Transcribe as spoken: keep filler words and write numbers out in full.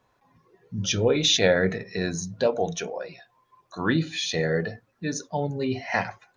Joy shared is double joy; grief shared is only half.